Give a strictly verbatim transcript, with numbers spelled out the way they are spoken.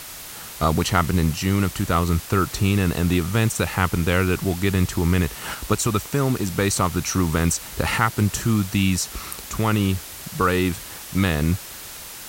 uh, which happened in June of two thousand thirteen, and, and the events that happened there that we'll get into a minute. But so the film is based off the true events that happened to these twenty brave men